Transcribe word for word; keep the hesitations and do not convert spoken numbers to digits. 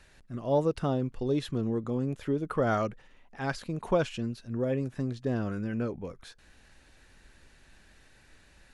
And all the time, policemen were going through the crowd, asking questions and writing things down in their notebooks.